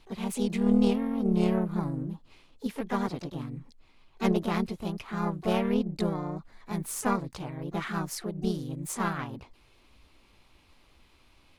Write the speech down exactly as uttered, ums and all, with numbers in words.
But as he drew nearer and nearer home, he forgot it again, and began to think how very dull and solitary the house would be inside.